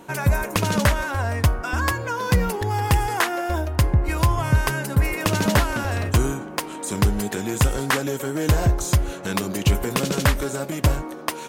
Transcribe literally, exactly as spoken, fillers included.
And I got my wife. I know you want, you want to be my wife. Yeah, so let me tell you something, girl, if you relax and don't be tripping on me, cause I'll be back.